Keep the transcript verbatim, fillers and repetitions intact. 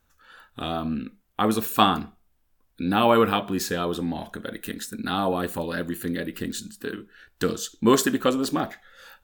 Um, I was a fan. Now I would happily say I was a mark of Eddie Kingston. Now I follow everything Eddie Kingston do, does, mostly because of this match.